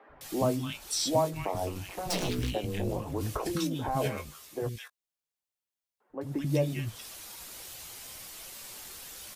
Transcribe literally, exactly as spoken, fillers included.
Lights, Wi-Fi, travel, and more with clean power. They're like the Yeti.